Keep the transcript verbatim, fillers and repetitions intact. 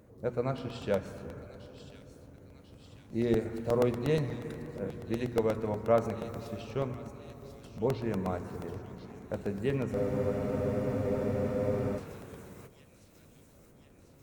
Это наше счастье. И второй день великого этого праздника посвящен Божьей Матери. Этот день называется